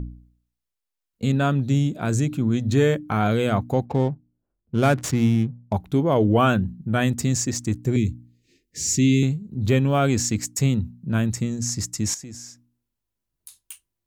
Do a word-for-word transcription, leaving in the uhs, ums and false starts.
Nnamdi Azikiwe jẹ́ ààrẹ àkọ́kọ́ láti October first, nineteen sixty-three sí January sixteenth, nineteen sixty-six.